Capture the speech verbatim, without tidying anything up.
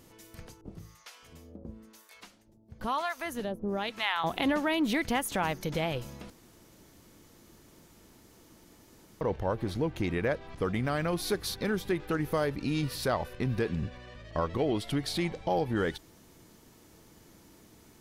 Call or visit us right now and arrange your test drive today. Auto Park is located at thirty-nine oh six Interstate thirty-five E South in Denton. Our goal is to exceed all of your expectations.